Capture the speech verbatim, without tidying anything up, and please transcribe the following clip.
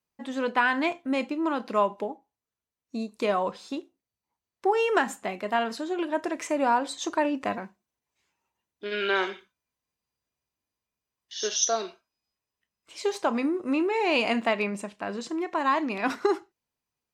τους ρωτάνε με επίμονο τρόπο ή και όχι πού είμαστε, κατάλαβες, όσο λιγότερο ξέρει ο άλλος τόσο καλύτερα. Ναι. Σωστό. Τι σωστό, μη, μη με ενθαρρύνεις αυτά, ζω σε μια παράνοια.